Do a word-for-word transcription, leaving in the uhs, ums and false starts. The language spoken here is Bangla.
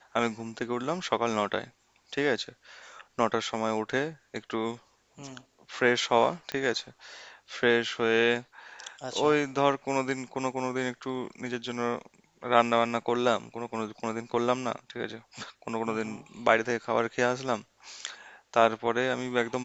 আমি ঘুম থেকে উঠলাম সকাল নটায়, ঠিক আছে? নটার সময় উঠে একটু হুম। ফ্রেশ হওয়া, ঠিক আছে? ফ্রেশ হয়ে আচ্ছা। ওই ধর কোনোদিন কোনো কোনো দিন একটু নিজের জন্য রান্না বান্না করলাম, কোনো কোনো কোনো দিন করলাম না, ঠিক আছে? কোনো কোনো হুম দিন হুম বাইরে থেকে খাবার খেয়ে আসলাম। তারপরে আমি একদম